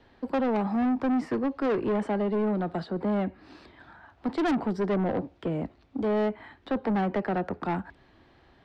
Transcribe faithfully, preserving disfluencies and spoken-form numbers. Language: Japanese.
ところは本当にすごく癒されるような場所で、もちろん子連れも オーケー で、ちょっと泣いたからとか